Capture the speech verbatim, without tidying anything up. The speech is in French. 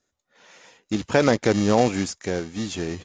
Ils prennent un camion jusqu'à Viger.